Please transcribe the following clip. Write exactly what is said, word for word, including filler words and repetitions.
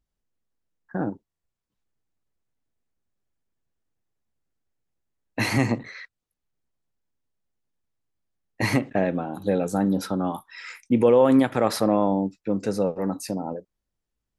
Ah. Eh, ma le lasagne sono di Bologna, però sono più un tesoro nazionale.